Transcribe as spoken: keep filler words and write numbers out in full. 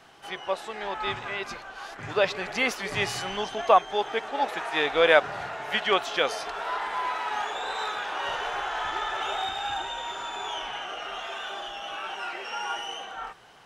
И по сумме вот этих удачных действий здесь Нурсултан Болотбекулов, кстати говоря, ведет сейчас.